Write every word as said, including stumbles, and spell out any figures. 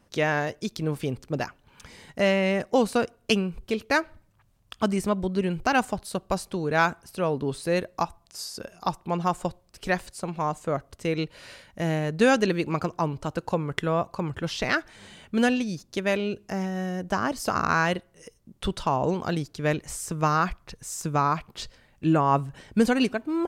ikke, ikke noe fint med det. Eh, også enkelte av de som har bodd rundt der har fått såpass store stråledoser at, at man har fått kreft som har ført til eh, død, eller man kan anta at det kommer til å, kommer til å skje. Men allikevel eh, der så er totalen allikevel svært, svært lav. Men så har det likevel vært